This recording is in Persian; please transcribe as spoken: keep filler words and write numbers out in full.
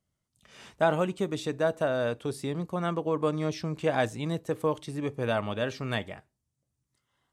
در حالی که به شدت توصیه میکنن به قربانیاشون که از این اتفاق چیزی به پدر مادرشون نگن.